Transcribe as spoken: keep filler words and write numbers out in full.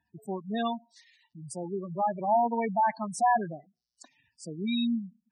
to Fort Mill. And so we're going to drive it all the way back on Saturday. So we